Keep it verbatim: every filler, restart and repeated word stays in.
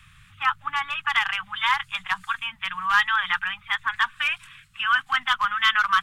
O sea, una ley para regular el transporte interurbano de la provincia de Santa Fe, que hoy cuenta con una normativa